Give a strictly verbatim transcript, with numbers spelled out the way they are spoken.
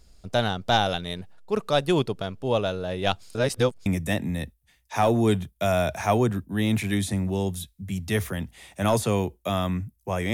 on tänään päällä, niin kurkkaa YouTuben puolelle ja a dent in it. How would uh, how would reintroducing wolves be different? And also, um, while you